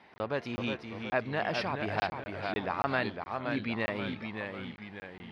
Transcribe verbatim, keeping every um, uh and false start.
أبناء شعبها للعمل لبناء